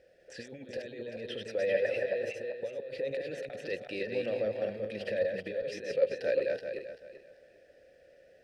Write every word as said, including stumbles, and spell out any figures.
Zur Jugendbeteiligung jetzt schon zwei Jahre her. Es wollen auch ein kleines Update geben und auch eine Möglichkeit, wie ihr euch selber beteiligt.